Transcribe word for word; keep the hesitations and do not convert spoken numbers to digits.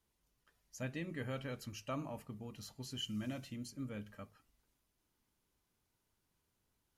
Seitdem gehörte er zum Stammaufgebot des russischen Männerteams im Weltcup.